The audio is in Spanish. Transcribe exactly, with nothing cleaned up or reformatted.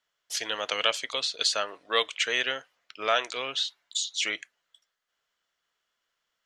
Cinematográficos están Rogue Trader, Land Ghost, St.